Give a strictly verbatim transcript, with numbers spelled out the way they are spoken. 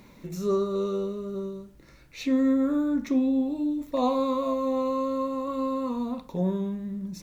子是诸法空